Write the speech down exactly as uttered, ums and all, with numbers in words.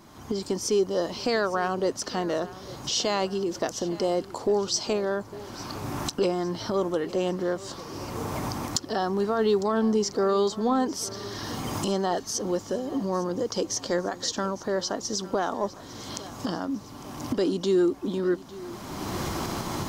As you can see, the hair around it's kind of shaggy. It's got some dead, coarse hair and a little bit of dandruff. Um, we've already wormed these girls once, and that's with the wormer that takes care of external parasites as well. Um, but you do, you re